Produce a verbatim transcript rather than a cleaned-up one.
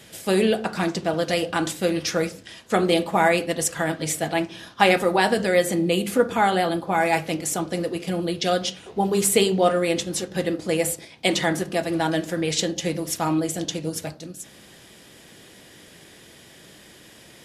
full accountability and full truth from the inquiry that is currently sitting. However, whether there is a need for a parallel inquiry, I think, is something that we can only judge when we see what arrangements are put in place in terms of giving that information to those families and to those victims.